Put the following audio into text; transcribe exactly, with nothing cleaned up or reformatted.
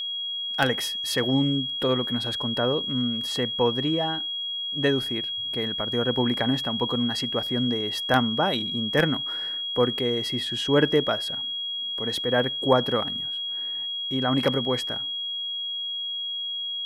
Alex, según todo lo que nos has contado, ¿se podría deducir que el Partido Republicano está un poco en una situación de stand-by interno? Porque si su suerte pasa por esperar cuatro años y la única propuesta